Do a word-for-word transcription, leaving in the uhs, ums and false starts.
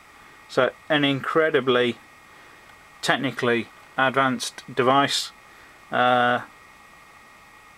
So an incredibly technically advanced device. Uh,